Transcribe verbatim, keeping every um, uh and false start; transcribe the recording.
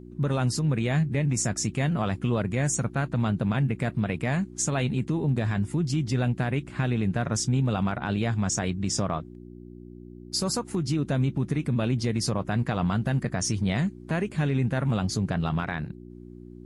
berlangsung meriah dan disaksikan oleh keluarga serta teman-teman dekat mereka. Selain itu, unggahan Fuji jelang Tarik Halilintar resmi melamar Aliyah Mas Said disorot. Sosok Fuji Utami Putri kembali jadi sorotan kala mantan kekasihnya, Tarik Halilintar melangsungkan lamaran.